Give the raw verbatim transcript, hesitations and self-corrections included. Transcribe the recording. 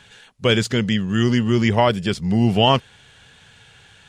but it's going to be really, really hard to just move on.